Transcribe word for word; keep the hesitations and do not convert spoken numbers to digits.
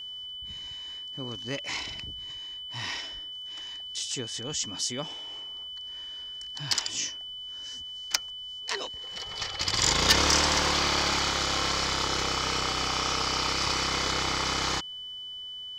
ということで、土寄せをしますよ。